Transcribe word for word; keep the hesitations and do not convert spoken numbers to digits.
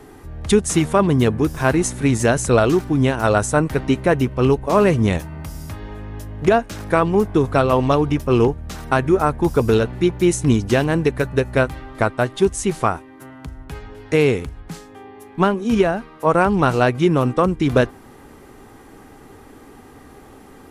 Cut Siva menyebut Haris Friza selalu punya alasan ketika dipeluk olehnya. "Gak, kamu tuh kalau mau dipeluk, aduh aku kebelet pipis nih, jangan deket-deket," kata Cut Siva. Eh, mang iya, orang mah lagi nonton tiba